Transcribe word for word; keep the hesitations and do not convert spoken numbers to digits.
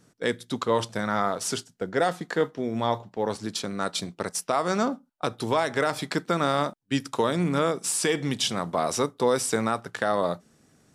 Ето тук още една същата графика, по малко по-различен начин представена. А това е графиката на биткоин на седмична база, т.е. една такава